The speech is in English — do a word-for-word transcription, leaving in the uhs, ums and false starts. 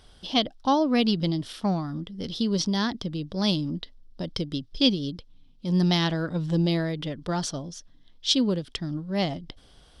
had already been informed that he was not to be blamed, but to be pitied, in the matter of the marriage at Brussels, she would have turned red.